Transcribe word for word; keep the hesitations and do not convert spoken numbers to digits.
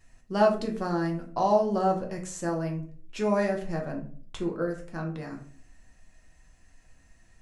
Love divine, all love excelling, joy of heaven, to earth come down.